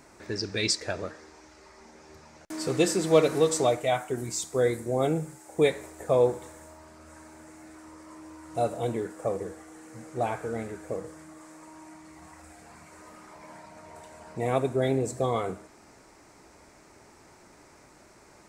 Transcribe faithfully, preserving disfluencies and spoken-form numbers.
as a base color. So this is what it looks like after we sprayed one quick coat of undercoater, lacquer undercoater. Now the grain is gone.